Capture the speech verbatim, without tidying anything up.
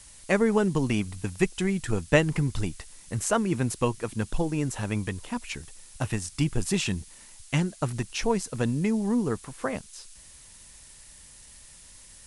Everyone believed the victory to have been complete, and some even spoke of Napoleon's having been captured, of his deposition, and of the choice of a new ruler for France.